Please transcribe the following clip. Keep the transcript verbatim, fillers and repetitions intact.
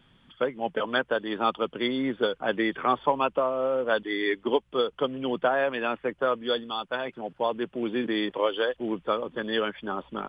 qui vont permettre à des entreprises, à des transformateurs, à des groupes communautaires, mais dans le secteur bioalimentaire, qui vont pouvoir déposer des projets pour obtenir un financement.